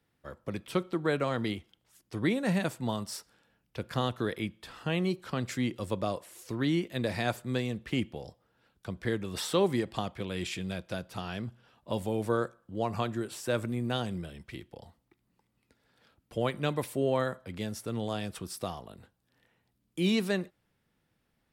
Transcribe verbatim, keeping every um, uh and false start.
But it took the Red Army three and a half months to conquer a tiny country of about three and a half million people, compared to the Soviet population at that time of over one hundred seventy-nine million people. Point number four against an alliance with Stalin. Even